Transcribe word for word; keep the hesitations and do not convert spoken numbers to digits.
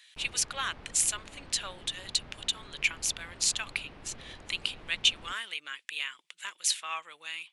She was glad that something told her to put on the transparent stockings, thinking Reggie Wiley might be out, but that was far away.